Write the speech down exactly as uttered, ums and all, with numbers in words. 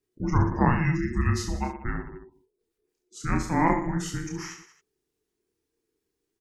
cuja raiz envelheceu na terra. Se essa árvore sente o